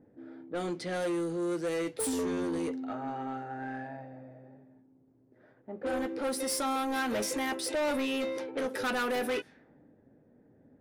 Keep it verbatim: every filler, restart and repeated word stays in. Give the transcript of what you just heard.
don't tell you who they truly are. I'm gonna post a song on my Snap story. It'll cut out every